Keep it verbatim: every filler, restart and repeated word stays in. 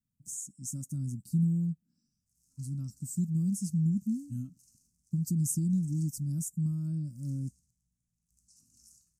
ich saß damals im Kino und so nach gefühlt neunzig Minuten ja. kommt so eine Szene, wo sie zum ersten Mal äh,